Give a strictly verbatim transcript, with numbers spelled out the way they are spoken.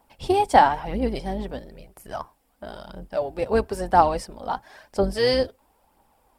黑甲好像有点像日本人的名字哦。呃，对，我不我也不知道为什么啦。总之，